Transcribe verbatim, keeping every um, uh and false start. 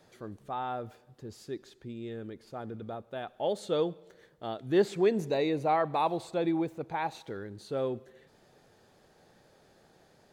from five to six p.m. Excited about that. Also, uh, this Wednesday is our Bible study with the pastor, and so